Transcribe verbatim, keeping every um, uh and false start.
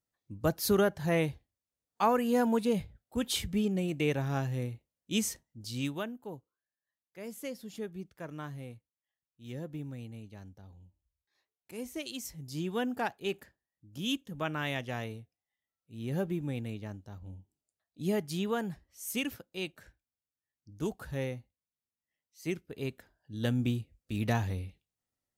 बदसूरत है और यह मुझे कुछ भी नहीं दे रहा है। इस जीवन को कैसे सुशोभित करना है यह भी मैं नहीं जानता हूँ। कैसे इस जीवन का एक गीत बनाया जाए यह भी मैं नहीं जानता हूँ। यह जीवन सिर्फ एक दुख है, सिर्फ एक लंबी पीड़ा है।